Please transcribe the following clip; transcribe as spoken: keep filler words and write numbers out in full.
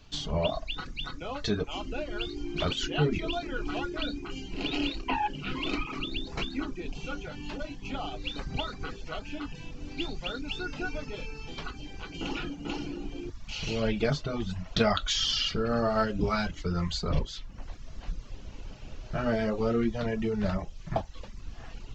So, nope, to the... Oh, screw you. Later, you did such a great job with the park construction. You've earned a certificate. Well, I guess those ducks sure are glad for themselves. Alright, what are we gonna do now?